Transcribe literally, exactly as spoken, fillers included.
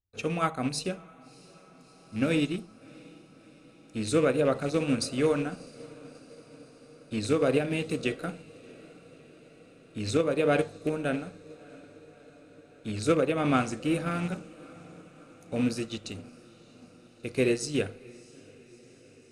ky'omwaka musya noiri izooba ry'abakazi omu nsi yoona izooba ry'ametegyeka izooba ry'abarikukundana izooba ry'amamanzi g'ihanga omuzigiti ekereziya